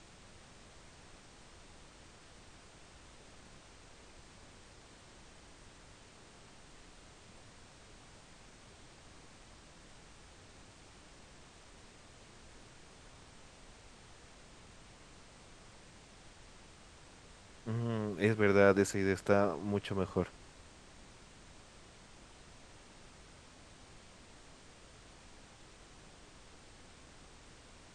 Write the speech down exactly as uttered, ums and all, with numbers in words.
Mm, es verdad, esa idea está mucho mejor.